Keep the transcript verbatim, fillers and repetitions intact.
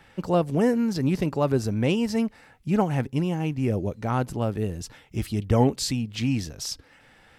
think love wins and you think love is amazing, you don't have any idea what God's love is if you don't see Jesus.